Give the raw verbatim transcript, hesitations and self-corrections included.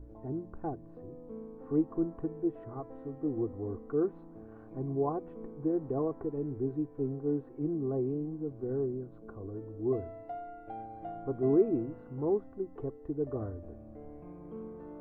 and Patsy frequented the shops of the woodworkers and watched their delicate and busy fingers inlaying the various colored woods. But Louise mostly kept to the garden.